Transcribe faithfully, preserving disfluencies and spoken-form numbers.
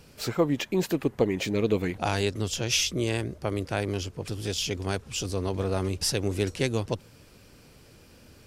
Sychowicz, Instytut Pamięci Narodowej. A jednocześnie pamiętajmy, że po dwudziestego trzeciego maja poprzedzono obradami Sejmu Wielkiego.